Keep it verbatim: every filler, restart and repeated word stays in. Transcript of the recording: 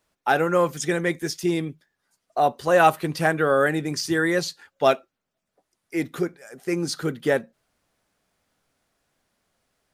I don't know if it's going to make this team a playoff contender or anything serious, but it could, things could get